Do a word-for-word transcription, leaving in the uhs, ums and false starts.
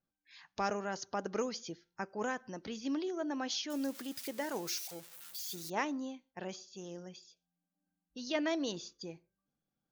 Пару раз подбросив, аккуратно приземлила на мощенную плиткой дорожку. Сияние рассеялось. «Я на месте!»